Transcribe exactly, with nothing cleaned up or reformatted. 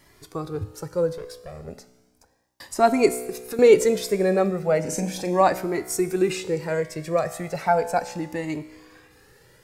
It's part of a psychology experiment. So I think it's, for me, it's interesting in a number of ways. It's interesting right from its evolutionary heritage right through to how it's actually being